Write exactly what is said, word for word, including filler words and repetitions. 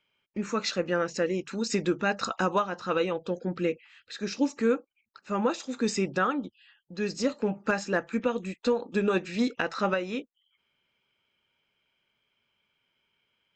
une fois que je serai bien installée et tout, c'est de pas tra- avoir à travailler en temps complet. Parce que je trouve que, enfin moi je trouve que c'est dingue de se dire qu'on passe la plupart du temps de notre vie à travailler.